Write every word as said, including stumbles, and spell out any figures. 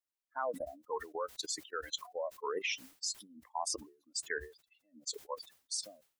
How then go to work to secure his cooperation if the scheme possibly as mysterious to him as it was to himself?